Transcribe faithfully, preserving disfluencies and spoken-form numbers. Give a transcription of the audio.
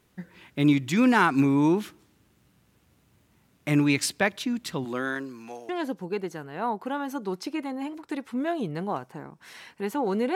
and you do not move, and we expect you to learn more. 에서 보게 되잖아요. 그러면서 놓치게 되는 행복들이 분명히 있는 것 같아요. 그래서 오늘은